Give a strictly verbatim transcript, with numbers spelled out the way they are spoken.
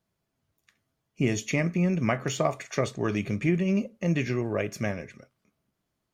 He has championed Microsoft Trustworthy Computing and digital rights management.